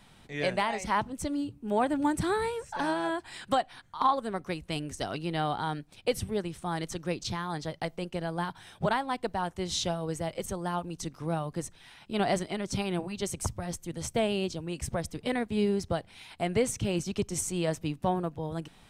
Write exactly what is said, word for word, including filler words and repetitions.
Yeah. And that right. has happened to me more than one time. Uh, but all of them are great things, though. You know, um, it's really fun. It's a great challenge. I, I think it allow. What I like about this show is that it's allowed me to grow. Because, you know, as an entertainer, we just express through the stage and we express through interviews. But in this case, you get to see us be vulnerable and